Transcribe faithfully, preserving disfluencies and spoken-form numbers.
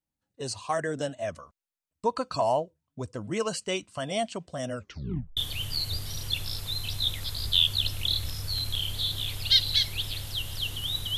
is harder than ever. Book a call with the Real Estate Financial Planner tool.